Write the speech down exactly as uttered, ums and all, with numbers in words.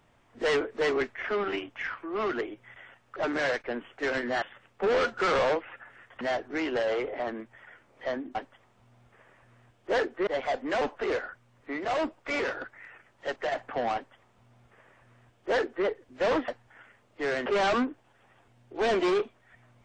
They they were truly, truly Americans during that. Four girls in that relay, and and they, they had no fear, no fear at that point. They, they, those during Kim, Wendy,